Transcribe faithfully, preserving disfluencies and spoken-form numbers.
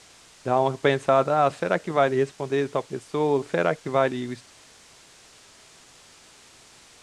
Dá uma pensada, ah, será que vale responder tal pessoa? Será que vale